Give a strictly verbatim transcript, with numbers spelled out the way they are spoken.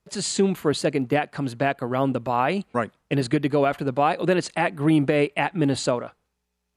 let's assume for a second Dak comes back around the bye right. and is good to go after the bye. Well, then it's at Green Bay, at Minnesota.